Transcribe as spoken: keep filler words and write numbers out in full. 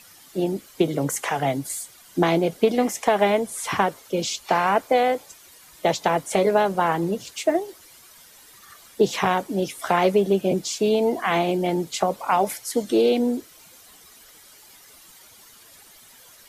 in Bildungskarenz. Meine Bildungskarenz hat gestartet, der Start selber war nicht schön. Ich habe mich freiwillig entschieden, einen Job aufzugeben.